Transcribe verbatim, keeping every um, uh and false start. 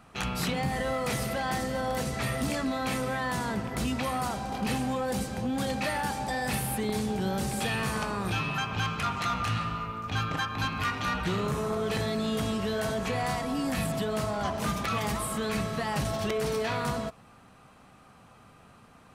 Shadows followed him around. He walked the woods without a single sound. Golden eagles at his door, cats and bats play on.